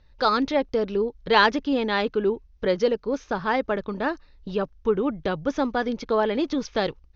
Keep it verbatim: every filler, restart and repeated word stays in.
కాంట్రాక్టర్లు, రాజకీయ నాయకులు ప్రజలకు సహాయపడకుండా ఎప్పుడూ డబ్బు సంపాదించుకోవాలనే చూస్తారు.